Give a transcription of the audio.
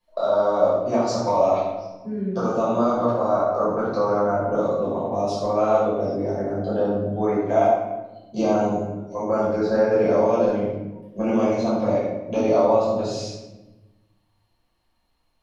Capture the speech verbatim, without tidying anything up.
eh, pihak sekolah, Hmm. terutama Bapak Roberto Leonardo, Bapak Kepala Sekolah, Bapak Dwi Haryanto, dan Bu Rika yang membantu saya dari awal dan menemani sampai dari awal sampai